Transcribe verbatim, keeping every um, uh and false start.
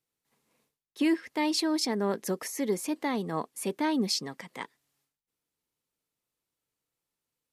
給付対象者の属する世帯の世帯主の方。